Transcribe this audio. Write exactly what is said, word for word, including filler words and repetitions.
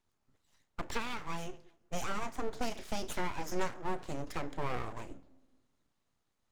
Apparently, the autocomplete feature is not working temporarily.